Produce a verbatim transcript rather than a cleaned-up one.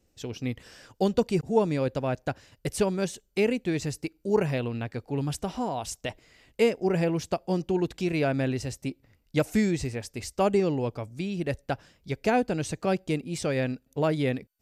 niin on toki huomioitava, että, että se on myös erityisesti urheilun näkökulmasta haaste. E-urheilusta on tullut kirjaimellisesti ja fyysisesti stadionluokan viihdettä, ja käytännössä kaikkien isojen lajien